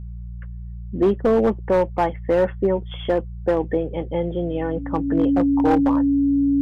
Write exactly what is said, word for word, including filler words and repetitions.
Vico was built by Fairfield Shipbuilding and Engineering Company of Govan.